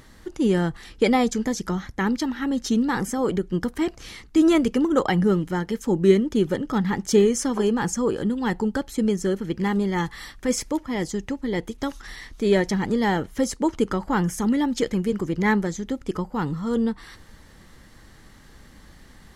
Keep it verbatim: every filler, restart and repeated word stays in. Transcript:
Thì uh, hiện nay chúng ta chỉ có tám trăm hai mươi chín mạng xã hội được cấp phép. Tuy nhiên thì cái mức độ ảnh hưởng và cái phổ biến thì vẫn còn hạn chế so với mạng xã hội ở nước ngoài cung cấp xuyên biên giới vào Việt Nam như là Facebook hay là YouTube hay là TikTok. Thì uh, chẳng hạn như là Facebook thì có khoảng sáu mươi lăm triệu thành viên của Việt Nam và YouTube thì có khoảng hơn